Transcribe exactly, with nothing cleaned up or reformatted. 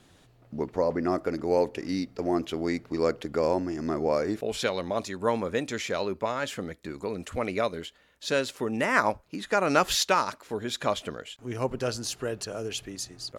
We're probably not going to go out to eat the once a week we like to go, me and my wife. Wholesaler Monty Rome of Intershell, who buys from McDougall and twenty others, says for now he's got enough stock for his customers. We hope it doesn't spread to other species.